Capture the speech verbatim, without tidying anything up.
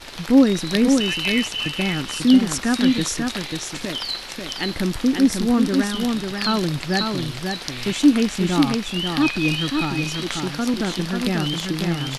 Boys race, Boys race advance, soon discovered this trick, trick, and completely and swarmed, completely around, swarmed around, howling dreadfully, dreadfully. So she hastened so off, she hastened off, happy in her prize, which she huddled up in her gown as she ran.